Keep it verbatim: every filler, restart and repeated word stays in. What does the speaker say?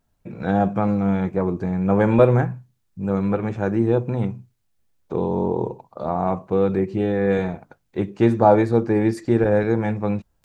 अपन अ, क्या बोलते हैं, नवंबर में, नवंबर में शादी है अपनी। तो आप देखिए, इक्कीस बाईस और तेईस की रहेगा मेन फंक्शन।